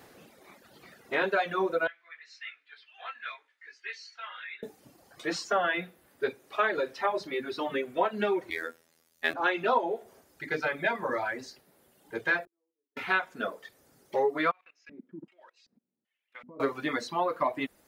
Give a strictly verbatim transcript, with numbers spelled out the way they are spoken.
And I know that I'm going to sing just one note, because this sign, this sign, the pilot tells me there's only one note here, and I know, because I memorize, that that half note, or we often say two-fourths. Father Vladimir Smolokov